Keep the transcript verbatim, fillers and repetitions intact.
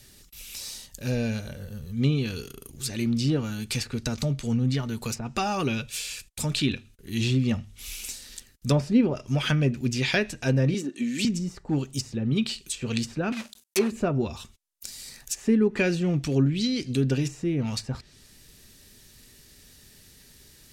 Euh, mais euh, vous allez me dire, euh, qu'est-ce que t'attends pour nous dire de quoi ça parle ? Tranquille, j'y viens. Dans ce livre, Mohamed Oudihat analyse huit discours islamiques sur l'islam et le savoir. C'est l'occasion pour lui de dresser en certain